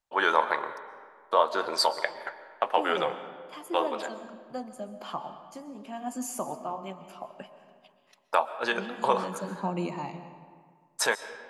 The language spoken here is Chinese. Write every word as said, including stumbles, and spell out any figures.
我有一种很，对啊，就是很爽的感觉。他跑步有一种，对，他是认真认真跑，就是你看他是手刀那样跑的。对啊，而且我觉得人生好厉害。这